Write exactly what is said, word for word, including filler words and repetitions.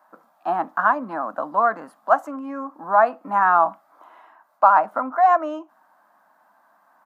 And I know the Lord is blessing you right now. Bye from Grammy.